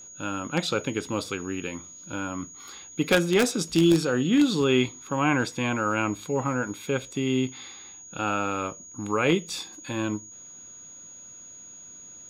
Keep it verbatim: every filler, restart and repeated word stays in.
Um, actually, I think it's mostly reading. Um, because the S S Ds are usually, from what I understand, are around four hundred fifty uh, write and